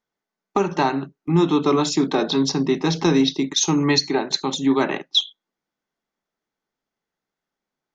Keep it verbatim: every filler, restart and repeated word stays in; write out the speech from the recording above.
Per tant, no totes les ciutats en sentit estadístic són més grans que els llogarets.